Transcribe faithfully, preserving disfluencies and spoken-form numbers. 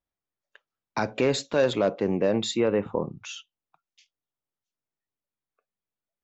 Aquesta és la tendència de fons.